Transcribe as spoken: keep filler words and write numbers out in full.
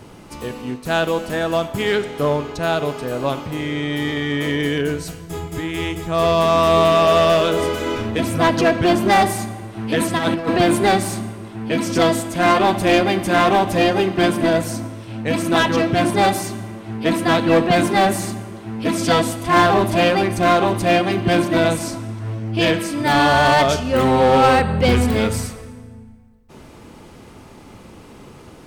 If you tattletale on Piers, don't tattletale on Piers. Because it's not your business, it's not your business. It's just tattletaling, tattletaling business. It's not your business, it's not your business. It's just tattletaling, tattletaling business. It's not your business.